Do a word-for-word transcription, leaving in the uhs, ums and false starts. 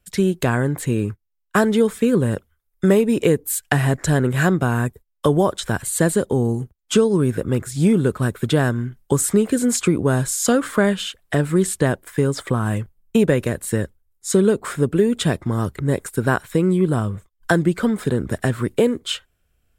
guarantee. And you'll feel it. Maybe it's a head-turning handbag, a watch that says it all, jewelry that makes you look like the gem, or sneakers and streetwear so fresh every step feels fly. eBay gets it. So look for the blue check mark next to that thing you love and be confident that every inch,